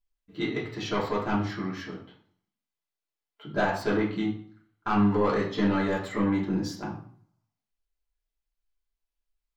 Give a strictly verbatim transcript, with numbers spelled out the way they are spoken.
که اکتشافاتم شروع شد. تو ده سالگی انواع جنایت رو میدونستم.